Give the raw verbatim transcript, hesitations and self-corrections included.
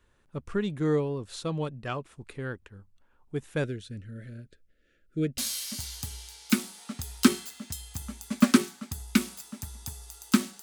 a pretty girl of somewhat doubtful character, with feathers in her head, who had...